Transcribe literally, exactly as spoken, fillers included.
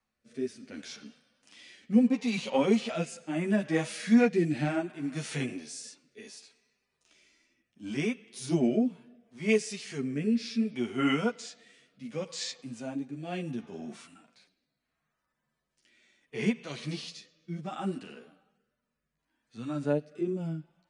Dankeschön. Nun bitte ich euch als einer, der für den Herrn im Gefängnis ist. Lebt so, wie es sich für Menschen gehört, die Gott in seine Gemeinde berufen hat. Erhebt euch nicht über andere, sondern seid immer